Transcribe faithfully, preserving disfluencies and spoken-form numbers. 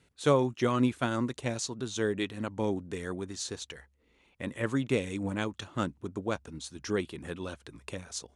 So Johnny found the castle deserted and abode there with his sister, and every day went out to hunt with the weapons the Draken had left in the castle.